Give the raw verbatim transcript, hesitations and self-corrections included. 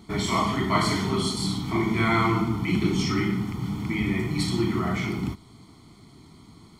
I saw three bicyclists coming down Beacon Street, being in an easterly direction.